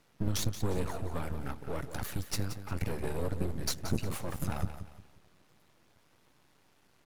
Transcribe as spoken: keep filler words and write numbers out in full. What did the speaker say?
No se puede jugar una cuarta ficha alrededor de un espacio forzado.